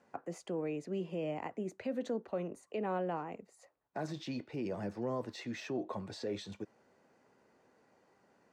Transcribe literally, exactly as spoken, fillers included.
the stories we hear at these pivotal points in our lives. As a G P, I have rather too short conversations with